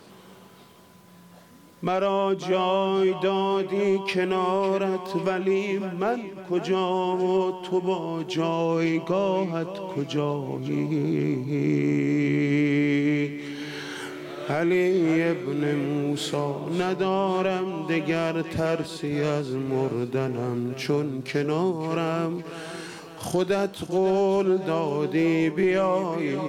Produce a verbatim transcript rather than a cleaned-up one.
مرا جای دادی کنارت ولی من کجا و تو با جایگاهت کجایی؟ علی ابن موسی ندارم دگر ترسی از مردنم، چون کنارم خودت قول دادی بیایی.